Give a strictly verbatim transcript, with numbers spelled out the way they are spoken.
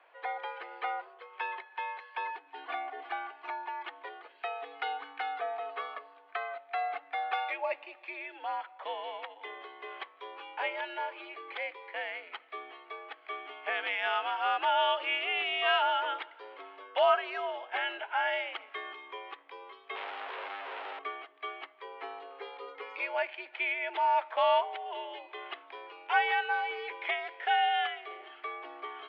Waikiki mako ayana ikeke hemi ama ama ia for you and I Waikiki mako ayana ikeke